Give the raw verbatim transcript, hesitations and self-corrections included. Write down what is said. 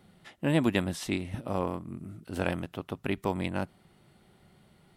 No nebudeme si o, zrejme toto pripomínať.